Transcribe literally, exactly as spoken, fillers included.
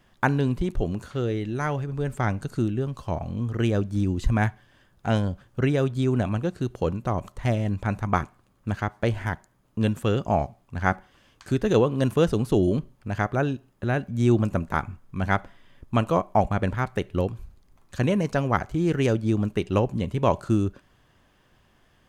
อันนึงที่ผมเคยเล่าให้เพื่อนๆฟังก็คือเรื่องของ real yield ใช่ไหมเออ real yield เนี่ยมันก็คือผลตอบแทนพันธบัตรนะครับไปหักเงินเฟ้อออกนะครับคือถ้าเกิดว่าเงินเฟ้อสูงๆนะครับแล้วแล้ว yield มันต่ำๆนะครับมันก็ออกมาเป็นภาพติดลบคราวนี้ในจังหวะที่ real yield มันติดลบอย่างที่บอกคือ